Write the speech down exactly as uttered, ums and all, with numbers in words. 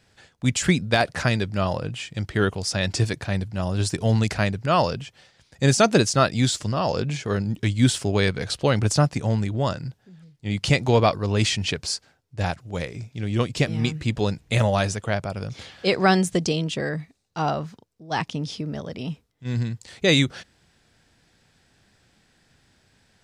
we treat that kind of knowledge, empirical, scientific kind of knowledge, as the only kind of knowledge. And it's not that it's not useful knowledge or a useful way of exploring, but it's not the only one. Mm-hmm. You know, you can't go about relationships that way. You know, you don't, you can't yeah. meet people and analyze the crap out of them. It runs the danger of lacking humility. Mm-hmm. Yeah, you